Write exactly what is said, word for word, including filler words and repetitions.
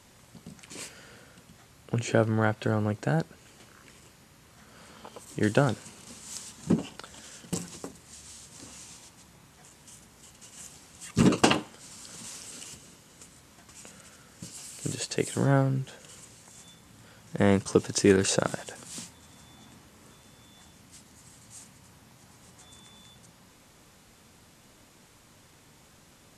Once you have them wrapped around like that, you're done. You just take it around and clip it to the other side.